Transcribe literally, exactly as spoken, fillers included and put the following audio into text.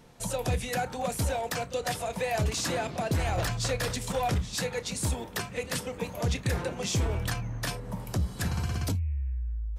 Vai virar doação pra toda a favela, encher a panela. Chega de fome, chega de insulto. Haters pro bem, pode crer, tamo junto.